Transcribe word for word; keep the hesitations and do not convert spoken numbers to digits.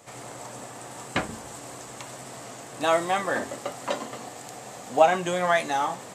Now remember, what I'm doing right now